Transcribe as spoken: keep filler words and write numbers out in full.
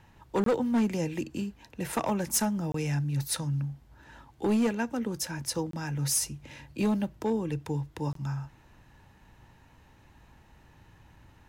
O loo mai le alii le whaolatanga o ea mi o tonu. O ia lava lo tātou malosi i ona pō le puapuanga.